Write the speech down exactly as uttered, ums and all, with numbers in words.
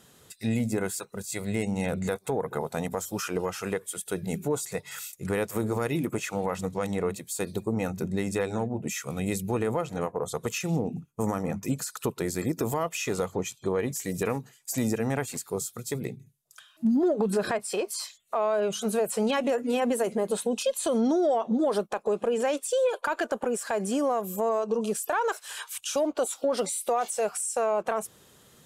лидеры сопротивления для торга. Вот они послушали вашу лекцию сто дней после и говорят, вы говорили, почему важно планировать и писать документы для идеального будущего, но есть более важный вопрос. А почему в момент X кто-то из элиты вообще захочет говорить с, лидером, с лидерами российского сопротивления? Могут захотеть. Что называется, не, оби- не обязательно это случится, но может такое произойти, как это происходило в других странах, в чем-то схожих ситуациях с транспортом.